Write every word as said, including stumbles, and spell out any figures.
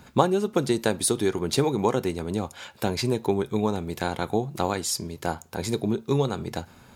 사십육 번째 이타 에피소드 여러분 제목이 뭐라 되어 있냐면요. 당신의 꿈을 응원합니다 라고 나와 있습니다. 당신의 꿈을 응원합니다.